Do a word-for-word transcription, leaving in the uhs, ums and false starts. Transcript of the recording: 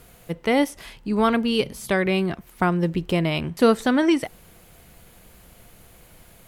With this, you want to be starting from the beginning. So if some of these